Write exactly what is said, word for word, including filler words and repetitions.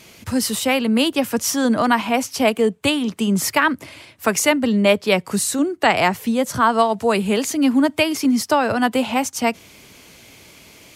på sociale medier for tiden under hashtagget Del din skam. For eksempel Nadia Kusun, der er fireogtredive år og bor i Helsinge. Hun har delt sin historie under det hashtag.